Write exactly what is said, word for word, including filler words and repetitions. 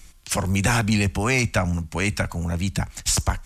formidabile poeta, un poeta con una vita spaccata,